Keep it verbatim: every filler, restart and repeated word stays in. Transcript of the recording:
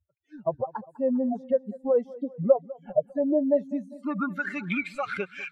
Aber erzähl mir nicht, Geld ist nur ein Stück Block. Erzähl mir nicht, dieses Leben wäre Glückssache.